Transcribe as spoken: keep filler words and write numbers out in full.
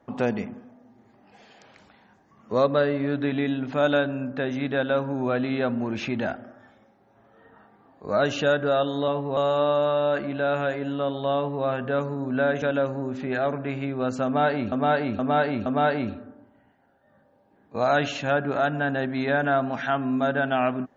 مهتد ومن يضلل فلن تجد له وليا مرشدا وأشهد أن لا إله إلا الله وحده لا شريك له في أرضه وسمائه سمائه وأشهد أن نبينا محمدا عبده